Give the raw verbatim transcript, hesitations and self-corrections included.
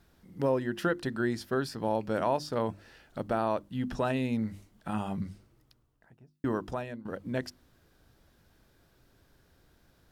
well, your trip to Greece, first of all, but also about you playing, um, I guess you were playing next